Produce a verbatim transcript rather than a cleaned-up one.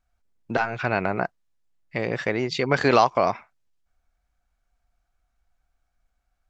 ดังขนาดนั้นอะเออเคยได้ยินชื่อมันคือล็อกเหรอ